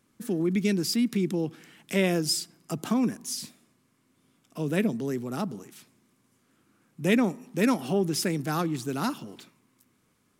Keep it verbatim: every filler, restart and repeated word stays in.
we begin to see people as opponents. Oh, they don't believe what I believe. They don't, they don't hold the same values that I hold.